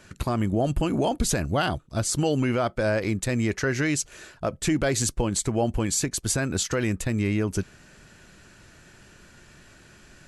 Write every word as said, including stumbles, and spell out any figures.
climbing one point one percent. Wow, a small move up uh, in ten-year treasuries, up two basis points to one point six percent. Australian ten-year yields are